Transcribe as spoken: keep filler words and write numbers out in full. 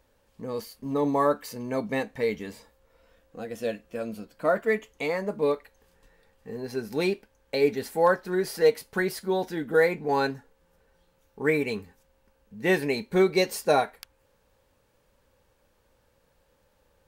No, no marks and no bent pages. Like I said, it comes with the cartridge and the book. And this is LEAP, ages four through six, preschool through grade one, reading. Disney, Pooh Gets Stuck.